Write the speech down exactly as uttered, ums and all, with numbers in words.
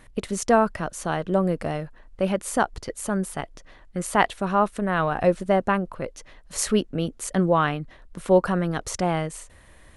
It was dark outside long ago. They had supped at sunset and sat for half an hour over their banquet of sweetmeats and wine before coming upstairs.